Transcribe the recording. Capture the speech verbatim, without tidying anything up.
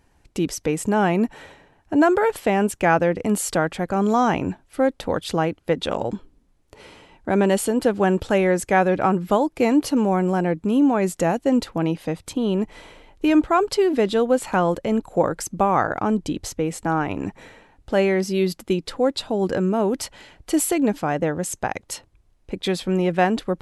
Deep Space Nine, a number of fans gathered in Star Trek Online for a torchlight vigil. Reminiscent of when players gathered on Vulcan to mourn Leonard Nimoy's death in twenty fifteen, the impromptu vigil was held in Quark's bar on Deep Space Nine. Players used the torch hold emote to signify their respect. Pictures from the event were